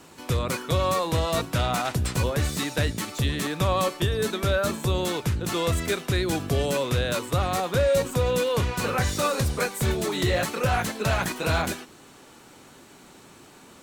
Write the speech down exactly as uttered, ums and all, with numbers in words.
Холода, ось сідай, дівчино, підвезу, до скирти у поле завезу. Тракторист працює, трах, трах, трах.